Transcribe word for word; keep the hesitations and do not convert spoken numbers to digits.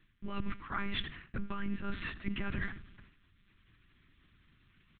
love of Christ that binds us together.